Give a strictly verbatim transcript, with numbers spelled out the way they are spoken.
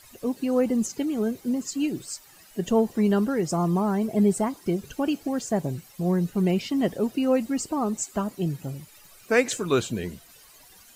opioid and stimulant misuse. The toll-free number is online and is active twenty-four seven. More information at opioid response dot info. Thanks for listening.